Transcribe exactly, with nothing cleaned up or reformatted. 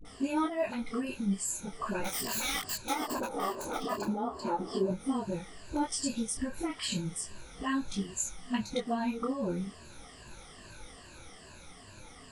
The honor and greatness of Christ did not come to a father, but to his perfections, bounties, and divine glory.